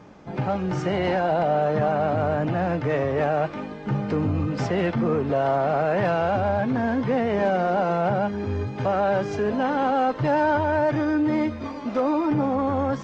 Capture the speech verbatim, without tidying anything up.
हमसे आया न गया, तुमसे बुलाया न गया, फासला प्यार में दोनों